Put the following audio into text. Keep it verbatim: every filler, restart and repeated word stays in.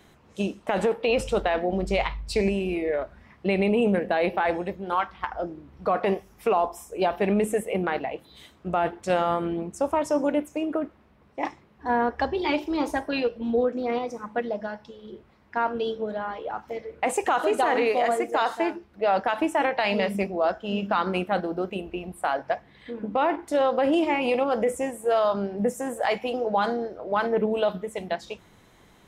कि का जो टेस्ट होता है वो मुझे एक्चुअली लेने नहीं मिलता if I would have not gotten flops या फिर Mrs in my life. But so far so good, it's been good. या कभी लाइफ में ऐसा कोई मोड़ नहीं आया जहाँ पर लगा कि काम नहीं हो रहा या फिर ऐसे काफी सारे ऐसे काफी काफी सारा टाइम ऐसे हुआ कि काम नहीं था दो दो तीन तीन साल तक. बट uh, वही है, you know, this is this is I think one one rule of this industry.